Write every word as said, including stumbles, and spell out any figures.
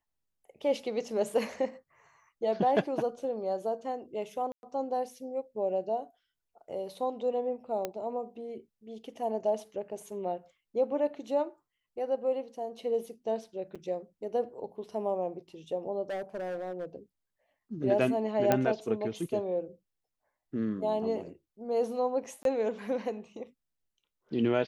Keşke bitmese. Ya belki uzatırım ya. Zaten ya şu an alttan dersim yok bu arada. Ee, son dönemim kaldı ama bir, bir iki tane ders bırakasım var. Ya bırakacağım ya da böyle bir tane çerezlik ders bırakacağım. Ya da okul tamamen bitireceğim. Ona daha karar vermedim. Biraz Neden hani neden hayata ders atılmak bırakıyorsun ki? istemiyorum. Hmm, anladım. Yani mezun olmak istemiyorum hemen diyeyim.